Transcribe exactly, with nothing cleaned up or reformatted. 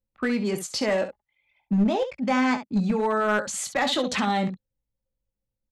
previous tip, make that your special time